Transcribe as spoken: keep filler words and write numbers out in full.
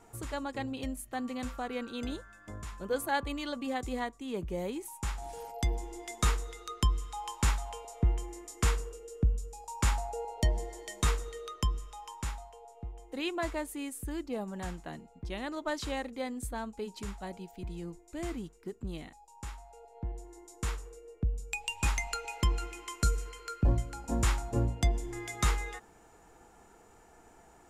Suka makan mie instan dengan varian ini? Untuk saat ini lebih hati-hati ya guys. Terima kasih sudah menonton. Jangan lupa share dan sampai jumpa di video berikutnya.